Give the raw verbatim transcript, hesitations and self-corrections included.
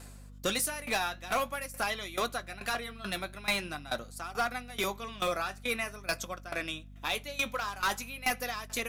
తొలిసారిగా గర్వపడే స్థాయిలో యువత ఘనకార్యంలో నిమగ్నమైందన్నారు. సాధారణంగా యువకులను రాజకీయ నేతలు రెచ్చగొడతారని, అయితే ఇప్పుడు ఆ రాజకీయ నేతలే ఆశ్చర్య